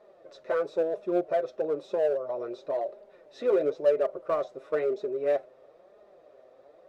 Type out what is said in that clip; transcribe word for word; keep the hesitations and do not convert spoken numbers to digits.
Its console, fuel pedestal, and solar all installed. Ceiling is laid up across the frames in the aft.